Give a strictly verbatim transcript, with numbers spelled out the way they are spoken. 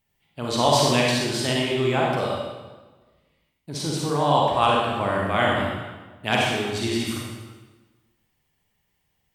and was also next to the San Diego Yacht Club. And since we're all a product of our environment, naturally it was easy for me.